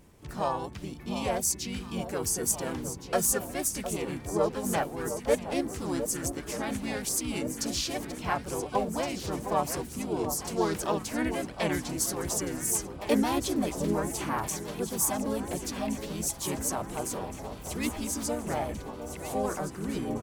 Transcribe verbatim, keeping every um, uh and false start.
called the E S G Ecosystems, a sophisticated global network that influences the trend we are seeing to shift capital away from fossil fuels towards alternative energy sources. Imagine that you are tasked with assembling a ten-piece jigsaw puzzle. Three pieces are red, four are green,